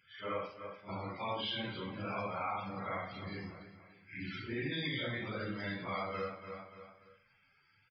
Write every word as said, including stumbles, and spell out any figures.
van een ander centrum in Oude Haven elkaar te vinden. Die verbinding is een van de elementen waar we